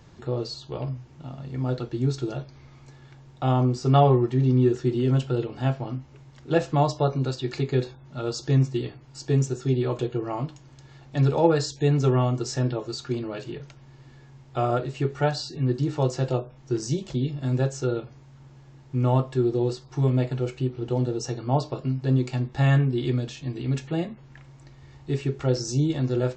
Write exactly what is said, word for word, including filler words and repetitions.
because, well, uh, you might not be used to that. Um, so now I would really need a three D image, but I don't have one. Left mouse button, as you click it, uh, spins the spins the three D object around, and it always spins around the center of the screen right here. Uh, if you press in the default setup the Z key, and that's a nod to those poor Macintosh people who don't have a second mouse button, then you can pan the image in the image plane. If you press Z and the left